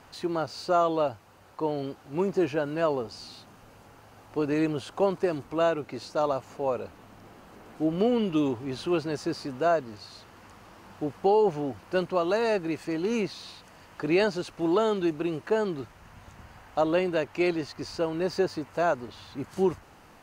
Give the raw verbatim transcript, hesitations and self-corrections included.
Se uma sala com muitas janelas, poderíamos contemplar o que está lá fora. O mundo e suas necessidades, o povo tanto alegre e feliz, crianças pulando e brincando, além daqueles que são necessitados e por